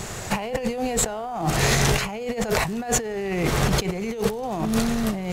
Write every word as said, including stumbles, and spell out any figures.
가해를 이용해서 가해에서 단맛을 이렇게 내려고 음. 예,